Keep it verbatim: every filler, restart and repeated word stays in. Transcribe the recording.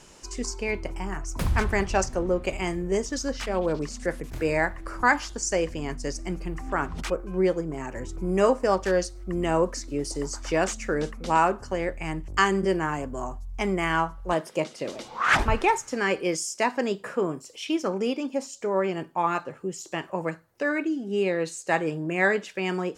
Too scared to ask. I'm Francesca Luca, and this is the show where we strip it bare, crush the safe answers, and confront what really matters. No filters, no excuses, just truth, loud, clear, and undeniable. And now, let's get to it. My guest tonight is Stephanie Coontz. She's a leading historian and author who spent over thirty years studying marriage, family,